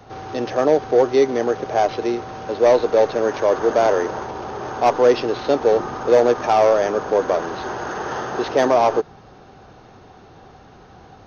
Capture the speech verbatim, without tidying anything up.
internal four gig memory capacity, as well as a built-in rechargeable battery. Operation is simple with only power and record buttons. This camera offers